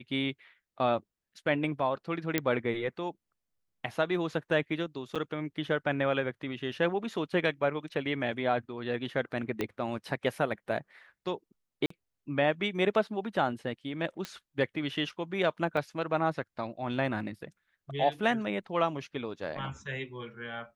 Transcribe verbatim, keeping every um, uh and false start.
की spending power थोड़ी थोड़ी बढ़ गई है। तो ऐसा भी हो सकता है कि जो दो सौ रुपये की शर्ट पहनने वाला व्यक्ति विशेष है वो भी सोचेगा एक बार को कि चलिए मैं भी आज दो हजार की शर्ट पहन के देखता हूँ, अच्छा कैसा लगता है। तो एक मैं भी, मेरे पास वो भी चांस है कि मैं उस व्यक्ति विशेष को भी अपना कस्टमर बना सकता हूँ ऑनलाइन आने से। ऑफलाइन बिल्कुल। में ये थोड़ा मुश्किल हो हाँ, जाएगा। सही बोल रहे हो आप।